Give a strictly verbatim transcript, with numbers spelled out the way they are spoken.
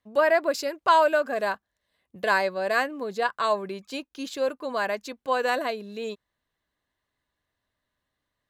बरे भशेन पावलों घरा. ड्रायव्हरान म्हज्या आवडीचीं किशोर कुमाराचीं पदां लायिल्लीं.